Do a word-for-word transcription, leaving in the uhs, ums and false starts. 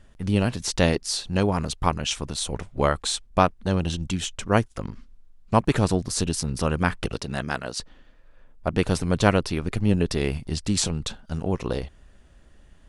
In the United States, no one is punished for this sort of works, but no one is induced to write them. Not because all the citizens are immaculate in their manners, but because the majority of the community is decent and orderly.